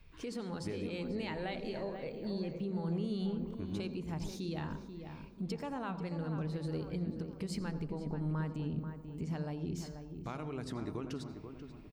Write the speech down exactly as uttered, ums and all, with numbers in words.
Ξέρεις όμως, ε, ναι, αλλά η επιμονή mm-hmm. και η πειθαρχία και καταλαβαίνουμε πολλές φορές ότι είναι το πιο σημαντικό κομμάτι της αλλαγής. Πάρα πολύ σημαντικό.